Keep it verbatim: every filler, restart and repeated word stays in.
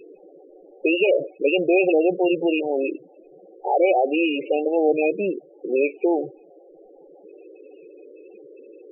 ठीक है, लेकिन देख लोगे पूरी पूरी मूवी। अरे अभी रिसेंट में वो नहीं थी वेट टू,